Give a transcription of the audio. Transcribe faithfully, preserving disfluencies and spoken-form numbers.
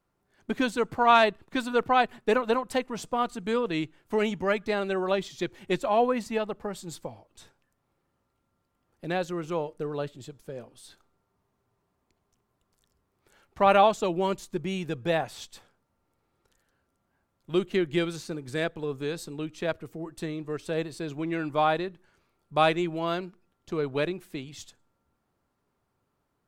Because their pride, because of their pride, they don't, they don't take responsibility for any breakdown in their relationship. It's always the other person's fault. And as a result, their relationship fails. Pride also wants to be the best. Luke here gives us an example of this. In Luke chapter fourteen, verse eight, it says, when you're invited by anyone to a wedding feast,